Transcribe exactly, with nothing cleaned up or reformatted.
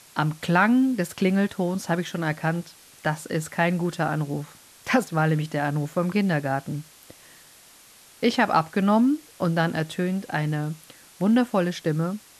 Am Klang des Klingeltons habe ich schon erkannt, das ist kein guter Anruf. Das war nämlich der Anruf vom Kindergarten. Ich habe abgenommen und dann ertönt eine wundervolle Stimme